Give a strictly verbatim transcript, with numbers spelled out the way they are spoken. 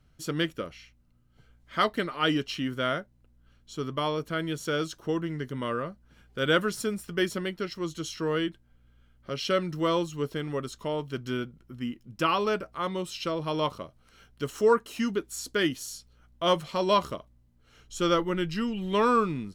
Mikdash. How can I achieve that? So the Baal HaTanya says, quoting the Gemara, that ever since the Beis HaMikdash was destroyed, Hashem dwells within what is called the the Daled Amos Shel Halacha, the four cubit space of Halacha, so that when a Jew learns